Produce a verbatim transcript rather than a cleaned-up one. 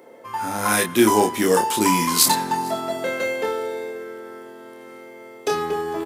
I do hope you are pleased.